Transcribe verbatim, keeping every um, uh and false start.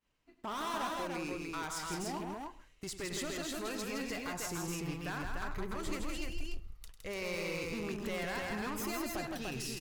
πάρα πολύ άσχημο, τις περισσότερες φορές γίνεται ασυνείδητα, ακριβώς γιατί ε, η μητέρα νιώθει ανεπαρκής.